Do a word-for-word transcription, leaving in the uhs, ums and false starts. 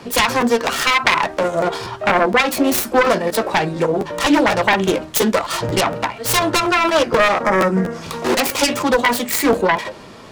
加上这个哈达的呃 Whitening Squalane 的这款油，它用完的话脸真的很亮白。像刚刚那个嗯 S K two 的话是去黄。